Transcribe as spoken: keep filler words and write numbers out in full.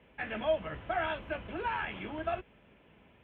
Hand them over, or I'll supply you with a...